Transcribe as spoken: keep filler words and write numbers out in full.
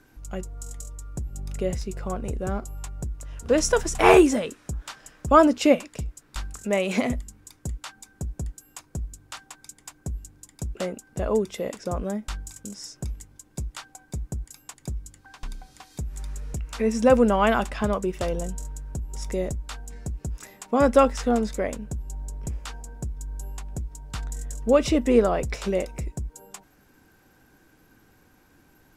I guess you can't eat that. But this stuff is easy. Find the chick. Mate. I mean, they're all chicks, aren't they? It's... This is level nine. I cannot be failing. Skip. Find the darkest colour on the screen. What should it be like? Click.